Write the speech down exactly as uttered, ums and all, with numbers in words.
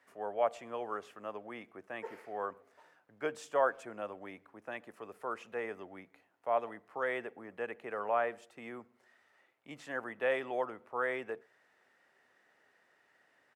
for watching over us for another week. We thank you for a good start to another week. We thank you for the first day of the week. Father, we pray that we would dedicate our lives to you each and every day. Lord, we pray that